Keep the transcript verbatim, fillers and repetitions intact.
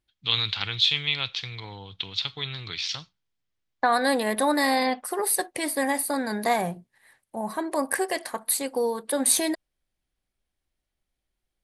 너는 다른 취미 같은 거또 찾고 있는 거 있어? 나는 예전에 크로스핏을 했었는데, 어, 한 번 크게 다치고 좀 쉬는